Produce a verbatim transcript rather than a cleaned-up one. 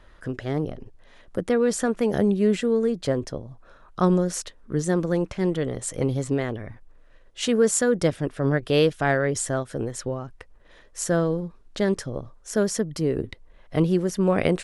companion, but there was something unusually gentle, almost resembling tenderness in his manner. She was so different from her gay, fiery self in this walk, so gentle, so subdued, and he was more interested